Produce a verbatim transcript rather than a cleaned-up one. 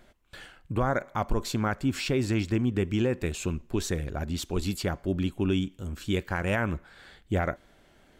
Doar aproximativ șaizeci de mii de bilete sunt puse la dispoziția publicului în fiecare an, iar